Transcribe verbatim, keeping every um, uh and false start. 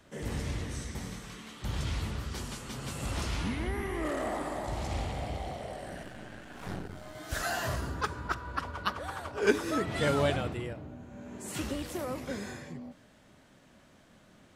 Qué bueno, tío.